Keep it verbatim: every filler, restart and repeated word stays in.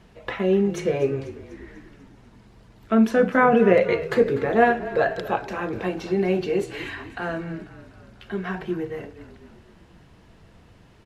painting. I'm so proud of it. It could be better, but the fact I haven't painted in ages, um, I'm happy with it.